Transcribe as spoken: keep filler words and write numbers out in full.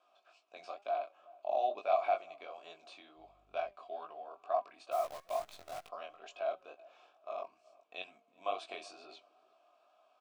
things like that, all without having to go into that corridor properties dialog box and that parameters tab that um, in most cases is